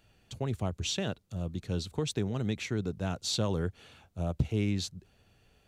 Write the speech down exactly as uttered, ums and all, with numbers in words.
twenty-five percent uh, because, of course, they want to make sure that that seller uh, pays